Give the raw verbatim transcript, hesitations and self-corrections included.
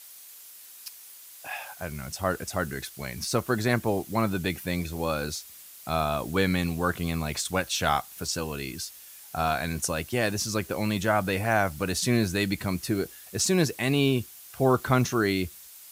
I don't know. It's hard. It's hard to explain. So, for example, one of the big things was uh, women working in like sweatshop facilities. Uh, and it's like, yeah, this is like the only job they have. But as soon as they become too, as soon as any poor country